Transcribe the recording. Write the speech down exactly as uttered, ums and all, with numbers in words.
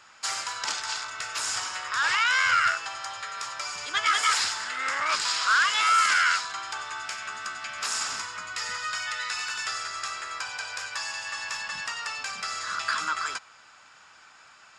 なかなか